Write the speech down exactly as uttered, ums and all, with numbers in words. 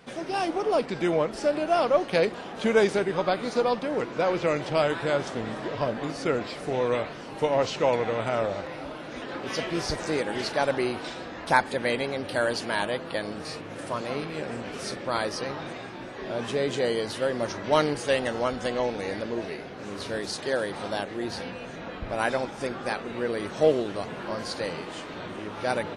I said, yeah, he would like to do one. Send it out. Okay. Two days later, he called back. He said, I'll do it. That was our entire casting hunt and search for uh, for our Scarlett O'Hara. It's a piece of theater. He's got to be captivating and charismatic and funny and surprising. Uh, J J is very much one thing and one thing only in the movie. And he's very scary for that reason. But I don't think that would really hold on stage. You've got to